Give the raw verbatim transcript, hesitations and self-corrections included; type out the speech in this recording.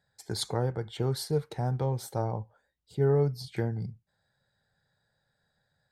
describe a Joseph Campbell-style hero's journey.